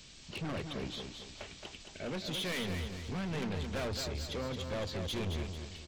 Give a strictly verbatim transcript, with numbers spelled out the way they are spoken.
Characters. Uh, Mister Shane, my name is Velsey, George Velsey Junior